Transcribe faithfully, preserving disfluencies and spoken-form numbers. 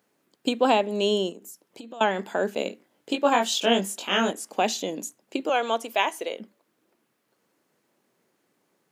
People have needs. People are imperfect. People have strengths, talents, questions. People are multifaceted.